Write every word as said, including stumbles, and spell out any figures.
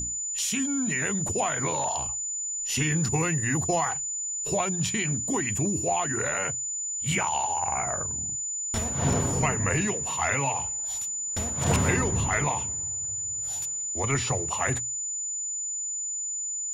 新年快乐，新春愉快，欢庆贵族花园。呀儿，快没有牌了，我没有牌了，我的手牌。